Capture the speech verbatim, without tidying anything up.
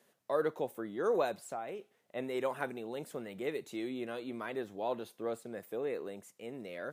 article for your website and they don't have any links when they give it to you, you know, you might as well just throw some affiliate links in there